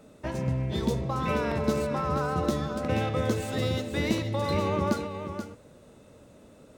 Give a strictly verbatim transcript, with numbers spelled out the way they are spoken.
You will find a smile you've never seen before.